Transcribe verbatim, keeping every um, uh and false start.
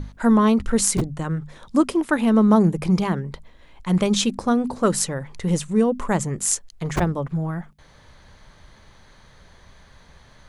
Her mind pursued them, looking for him among the condemned, and then she clung closer to his real presence and trembled more.